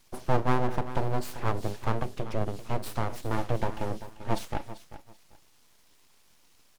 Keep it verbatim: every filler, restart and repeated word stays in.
The war effectiveness has been conducted during Head Start's multi-decade history.